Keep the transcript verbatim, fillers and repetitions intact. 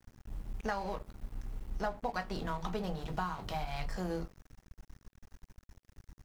เราเราปกติน้องเขาเป็นอย่างนี้หรือเปล่าแกคือ